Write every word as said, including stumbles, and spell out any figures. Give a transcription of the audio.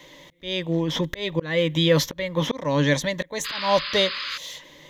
Pegu, su Pegula e di Ostapenko su Rogers, mentre questa notte